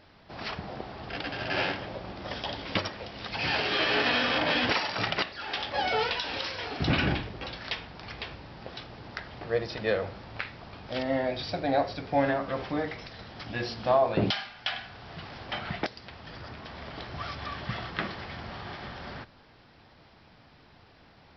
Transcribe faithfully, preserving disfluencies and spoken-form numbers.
Ready to go. And just something else to point out real quick, this dolly.